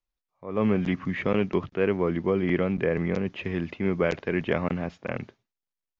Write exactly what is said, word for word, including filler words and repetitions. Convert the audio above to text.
حالا ملی‌پوشان دختر والیبال ایران در میان چهل تیم برتر جهان هستند.